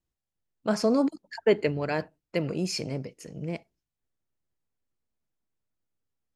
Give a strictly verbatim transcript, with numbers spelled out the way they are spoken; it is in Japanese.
まあ、その分食べてもらってもいいしね、別にね。